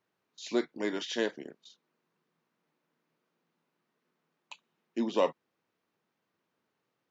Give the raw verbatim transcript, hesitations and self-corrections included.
Slick made us champions. He was our